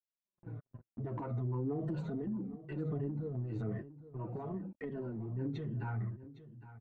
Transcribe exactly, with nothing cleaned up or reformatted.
D'acord amb el Nou Testament, era parenta d'Elisabet, la qual era del llinatge d'Aaron.